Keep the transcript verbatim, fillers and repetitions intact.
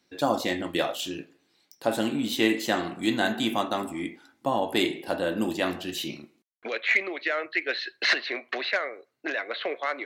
赵先生表示，他曾预先向云南地方当局报备他的怒江之行。我去怒江这个事事情不像那两个送花女